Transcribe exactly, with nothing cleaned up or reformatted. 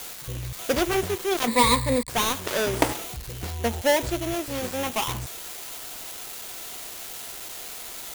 The difference between a broth and a stock is the whole chicken is used in a broth.